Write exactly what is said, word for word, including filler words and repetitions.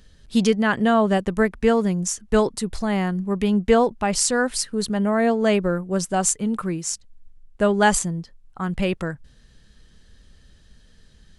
He did not know that the brick buildings, built to plan, were being built by serfs whose manorial labor was thus increased, though lessened, on paper.